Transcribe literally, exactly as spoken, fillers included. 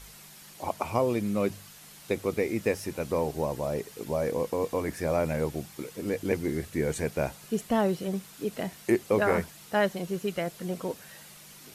hallinnoitteko te itse sitä touhua vai, vai oliko siellä aina joku le- levyyhtiö setä? Siis täysin itse. Okei. Okay. Täysin siis itse, että niinku